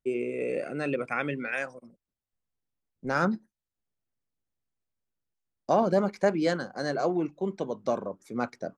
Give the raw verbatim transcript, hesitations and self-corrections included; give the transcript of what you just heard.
إيه، انا اللي بتعامل معاهم. نعم. اه، ده مكتبي. انا انا الاول كنت بتدرب في مكتب،